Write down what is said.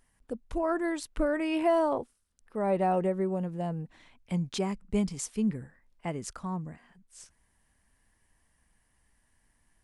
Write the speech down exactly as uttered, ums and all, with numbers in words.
"The porter's purty health!" cried out every one of them, and Jack bent his finger at his comrades.